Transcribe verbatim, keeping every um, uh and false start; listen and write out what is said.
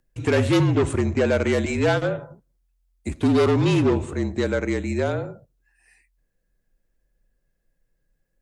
distrayendo frente a la realidad, estoy dormido frente a la realidad,